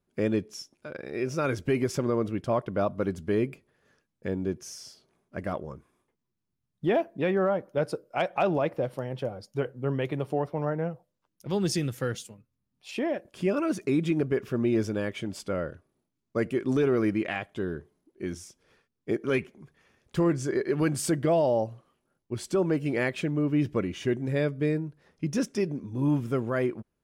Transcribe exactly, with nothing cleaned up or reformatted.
And it's uh, it's not as big as some of the ones we talked about, but it's big, and it's I got one. Yeah, yeah, you're right. That's a, I, I like that franchise. They're they're making the fourth one right now. I've only seen the first one. Shit. Keanu's aging a bit for me as an action star. Like, it, literally, the actor is... It, like, towards... It, when Seagal was still making action movies, but he shouldn't have been, he just didn't move the right